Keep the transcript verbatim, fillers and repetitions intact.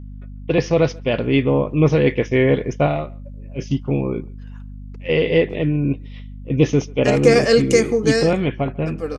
Tres horas perdido, no sabía qué hacer, estaba así como eh, eh, en, en Es desesperado, que el que indeciso, y jugué. todavía me Ah, faltan, perdón.